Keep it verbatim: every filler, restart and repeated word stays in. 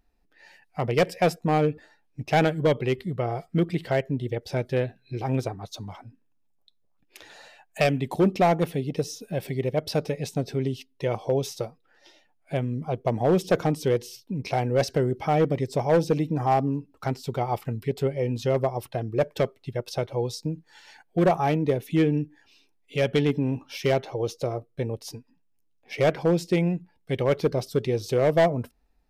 Aber jetzt erstmal ein kleiner Überblick über Möglichkeiten, die Webseite langsamer zu machen. Ähm, die Grundlage für, jedes, äh, für jede Webseite ist natürlich der Hoster. Ähm, also beim Hoster kannst du jetzt einen kleinen Raspberry Pi bei dir zu Hause liegen haben. Du kannst sogar auf einem virtuellen Server auf deinem Laptop die Website hosten oder einen der vielen eher billigen Shared Hoster benutzen. Shared Hosting bedeutet, dass du dir Server und